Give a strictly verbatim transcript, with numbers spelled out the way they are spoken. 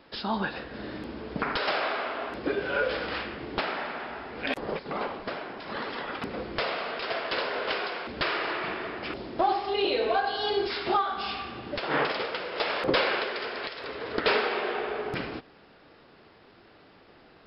Solid. Roughly one inch punch.